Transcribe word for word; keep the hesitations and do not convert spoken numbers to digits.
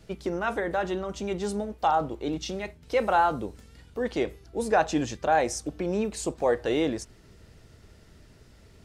e que na verdade ele não tinha desmontado, ele tinha quebrado. Por quê? Os gatilhos de trás, o pininho que suporta eles,